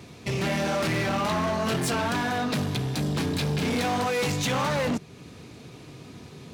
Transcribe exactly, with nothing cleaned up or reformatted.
all the time. He always joins